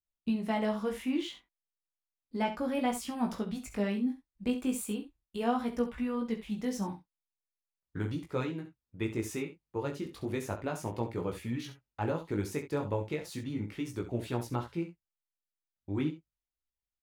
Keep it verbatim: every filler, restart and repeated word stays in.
Une valeur refuge? La corrélation entre Bitcoin, B T C et or est au plus haut depuis deux ans. Le Bitcoin, B T C, aurait-il trouvé sa place en tant que refuge, alors que le secteur bancaire subit une crise de confiance marquée? Oui.